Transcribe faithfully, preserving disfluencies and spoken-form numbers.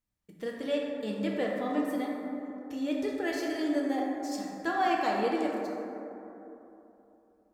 ചിത്രത്തിലെ എൻ്റെ പെർഫോമൻസിന് തിയേറ്റർ പ്രേക്ഷകരിൽ നിന്ന് ശക്തമായ കയ്യടി ലഭിച്ചു.